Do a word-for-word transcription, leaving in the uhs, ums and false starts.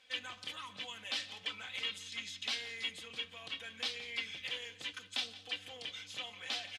And I proud one it, but when the M Cs came to live up the name and to perform, some had